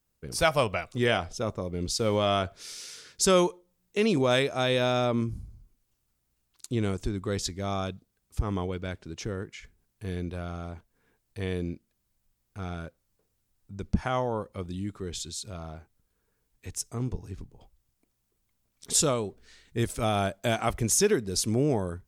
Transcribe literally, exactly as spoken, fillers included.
South Alabama. Yeah, South Alabama. So, uh, so anyway, I, um, you know, through the grace of God, found my way back to the church, and uh, and uh, the power of the Eucharist is uh, it's unbelievable. So, if uh, I've considered this more,